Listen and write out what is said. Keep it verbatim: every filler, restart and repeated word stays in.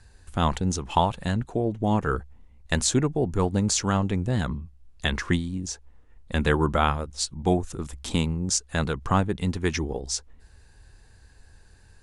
fountains of hot and cold water, and suitable buildings surrounding them, and trees, and there were baths both of the kings and of private individuals.